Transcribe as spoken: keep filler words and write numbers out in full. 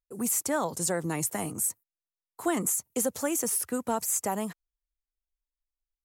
we still deserve nice things. Quince is a place to scoop up stunning